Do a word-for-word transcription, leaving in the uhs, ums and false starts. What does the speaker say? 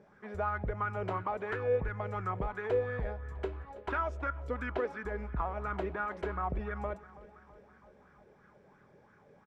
These dog, them are no nobody, them are no nobody. Can't step to the president, all of me dogs, them are be a mud.